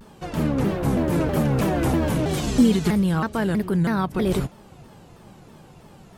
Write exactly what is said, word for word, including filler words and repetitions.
మీరు దాన్ని ఆపాలనుకున్నా ఆపలేరు.